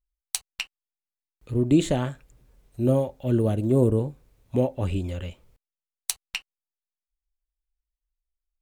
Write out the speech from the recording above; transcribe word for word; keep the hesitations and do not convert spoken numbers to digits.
Rudisha no olwar nyoro mo ohinyore